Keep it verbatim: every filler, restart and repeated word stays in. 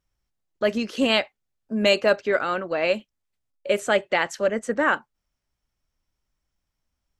like you can't make up your own way. It's like, that's what it's about.